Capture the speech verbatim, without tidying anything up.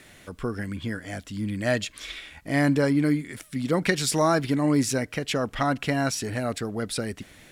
our programming here at the Union Edge. And, uh, you know, if you don't catch us live, you can always uh, catch our podcast and head out to our website at the